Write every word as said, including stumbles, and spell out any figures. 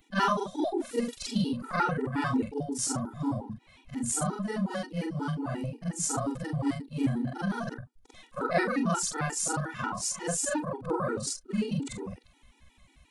Now the whole fifteen crowded around the old summer home, and some of them went in one way, and some of them went in another. For every muskrat summer house has several burrows leading to it.